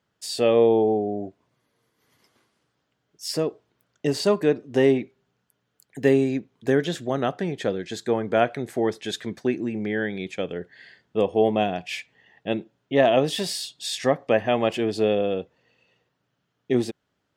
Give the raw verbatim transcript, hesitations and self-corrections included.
so, so, it's so good. They, they, they're just one-upping each other, just going back and forth, just completely mirroring each other the whole match. And yeah, I was just struck by how much it was a, it was